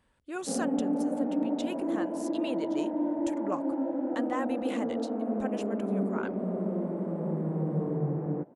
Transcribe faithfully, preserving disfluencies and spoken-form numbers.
Your sentence is that you be taken hence immediately to the block, and there be beheaded in punishment of your crime.